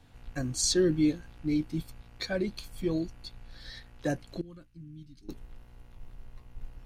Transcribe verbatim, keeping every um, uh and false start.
and Serbia native Karic felt that quota immediately.